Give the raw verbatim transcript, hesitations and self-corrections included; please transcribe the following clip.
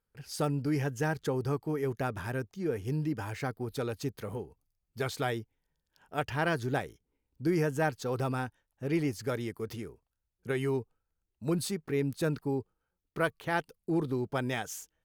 सन् दुई हजार चौधको एउटा भारतीय हिन्दी भाषाको चलचित्र हो जसलाई अठार जुलाई दुई हजार चौधमा रिलिज गरिएको थियो र यो मुन्सी प्रेमचन्दको प्रख्यात उर्दू उपन्यास